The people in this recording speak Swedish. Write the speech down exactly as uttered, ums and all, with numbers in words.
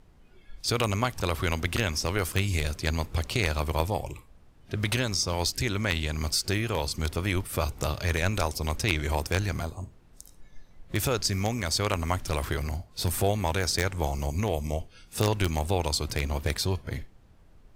Sådana maktrelationer begränsar vår frihet genom att parkera våra val. Det begränsar oss till och med genom att styra oss mot vad vi uppfattar är det enda alternativ vi har att välja mellan. Vi föds i många sådana maktrelationer som formar de sedvanor, normer, fördomar, vardagsrutiner och växer upp i.